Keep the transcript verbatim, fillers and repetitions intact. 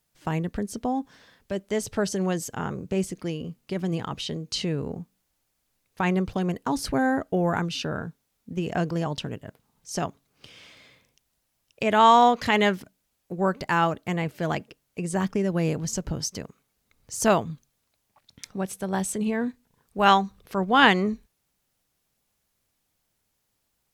find a principal. But this person was um, basically given the option to find employment elsewhere, or I'm sure the ugly alternative. So it all kind of worked out, and I feel like exactly the way it was supposed to. So what's the lesson here? Well, for one,